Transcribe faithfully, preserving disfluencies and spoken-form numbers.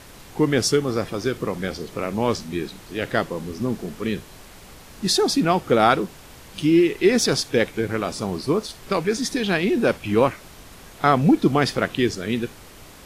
começamos a fazer promessas para nós mesmos e acabamos não cumprindo, isso é um sinal claro que esse aspecto em relação aos outros talvez esteja ainda pior. Há muito mais fraqueza ainda